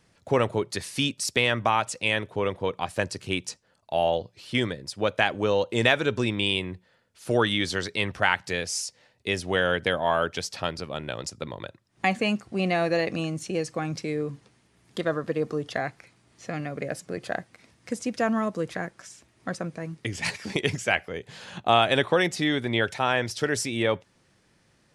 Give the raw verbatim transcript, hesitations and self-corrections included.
quote unquote, defeat spam bots and quote unquote, authenticate all humans. What that will inevitably mean for users in practice is where there are just tons of unknowns at the moment. I think we know that it means he is going to give everybody a blue check, so nobody has a blue check. Because deep down, we're all blue checks or something. Exactly, exactly. Uh, and according to the New York Times, Twitter C E O